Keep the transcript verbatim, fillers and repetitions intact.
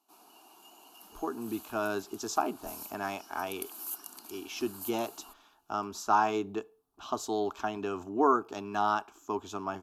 important because it's a side thing, and I, I it should get um, side hustle kind of work and not focus on my